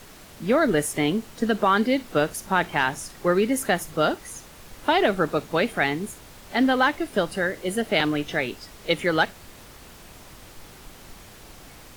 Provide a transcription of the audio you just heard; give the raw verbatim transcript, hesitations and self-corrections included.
You're listening to the Bonded Books podcast, where we discuss books, fight over book boyfriends, and the lack of filter is a family trait. If you're lucky...